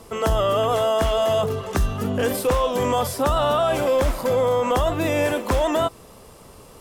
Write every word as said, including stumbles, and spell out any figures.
Es olmasa yokuma bir konu